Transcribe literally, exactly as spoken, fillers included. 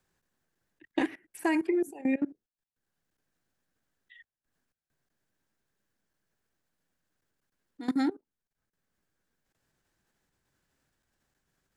Sen kimi seviyorsun? Hı hı.